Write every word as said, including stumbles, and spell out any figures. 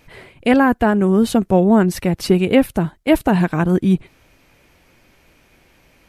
eller at der er noget, som borgeren skal tjekke efter, efter at have rettet i